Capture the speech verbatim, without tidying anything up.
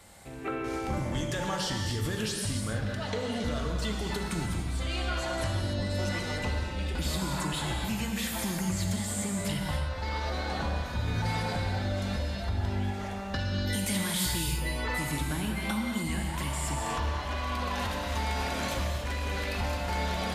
O Intermarché de Aveiras de Cima é o lugar onde encontra tudo. Juntos, vivemos felizes para sempre. Intermarché. Viver bem ao melhor preço.